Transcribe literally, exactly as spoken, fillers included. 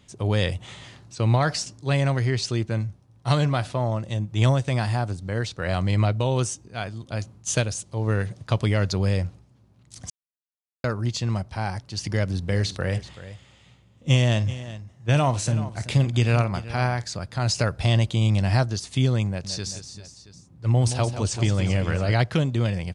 away. So Mark's laying over here sleeping. I'm in my phone, and the only thing I have is bear spray. I mean, my bow is, I, I set us over a couple yards away. So I start reaching in my pack just to grab this bear spray. Bear spray. And, and then all of a sudden, of a sudden I couldn't get it out of my pack, so I kind of start panicking, and I have this feeling that's, that's, just, that's just the most, most helpless, helpless feeling, feeling ever. Like, I couldn't do anything.